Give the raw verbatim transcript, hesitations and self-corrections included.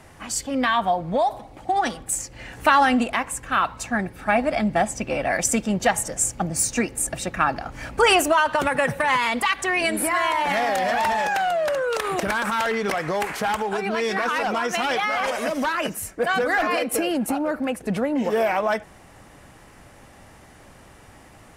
S K novel Wolf Point, following the ex-cop turned private investigator seeking justice on the streets of Chicago. Please welcome our good friend, Doctor Ian Smith. Hey, hey, hey. Can I hire you to like go travel with oh, me? Like That's a nice hype. Yeah. Right. right. No, we're a good team. Teamwork makes the dream work. Yeah, I like